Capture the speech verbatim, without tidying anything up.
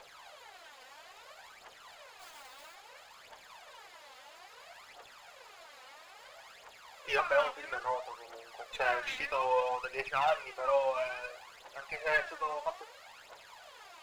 Sì, vabbè, è un film noto comunque, cioè è uscito da dieci anni, però è... anche se è stato fatto